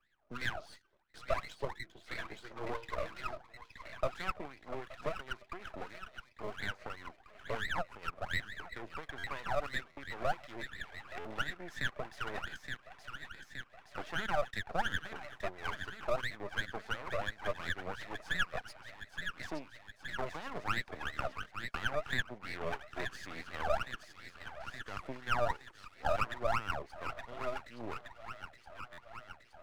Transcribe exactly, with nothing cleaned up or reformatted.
Yes. Spanish talking to Sanders in the world of you. Exactly, or what is free for you, or for you, or helpful for you. You'll focus on how to make people like you. Maybe simple service. So try not to corner towards supporting the episode and providing us with samples. You see, those animals I don't think will be on this season. Stuff we know, all the wiles, the whole do it.